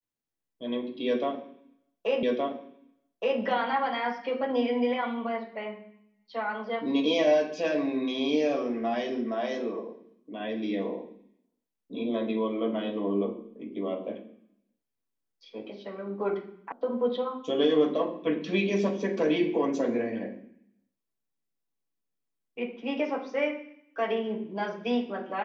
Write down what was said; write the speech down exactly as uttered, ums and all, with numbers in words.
मैंने दिया था। एक दिया था। एक गाना बनाया उसके ऊपर, नीले नीले अंबर पे चांद जब। नी अच्छा, नील, नाइल नाइल। नाइल ही है वो। नील नदी बोल लो, नाइल बोल लो, एक ही बात है। ठीक है चलो, गुड। अब तुम पूछो। चलो ये बताओ, पृथ्वी के सबसे करीब कौन सा ग्रह है? पृथ्वी के सबसे करीब, नजदीक मतलब।